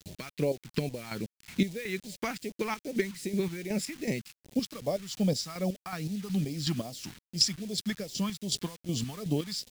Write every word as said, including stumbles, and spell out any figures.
patrol que tombaram. E veículos particulares também que se envolveram em acidente. Os trabalhos começaram ainda no mês de março. E segundo explicações dos próprios moradores,